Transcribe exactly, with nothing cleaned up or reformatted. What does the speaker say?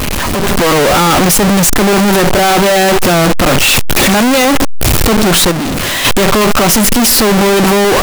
podporu. A my se dneska budeme vyprávět, proč. Na mě to působí jako klasický souboj dvou